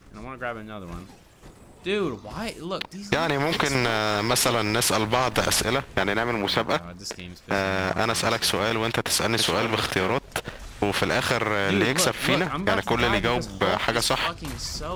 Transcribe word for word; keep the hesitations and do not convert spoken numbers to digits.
And I want to grab another one. Dude, why? Look, these يعني ممكن مثلا نسأل بعض أسئلة، يعني نعمل مسابقة. آه أنا أسألك سؤال وأنت تسألني سؤال باختيارات، وفي الآخر اللي يكسب فينا يعني كل اللي يجاوب حاجة صح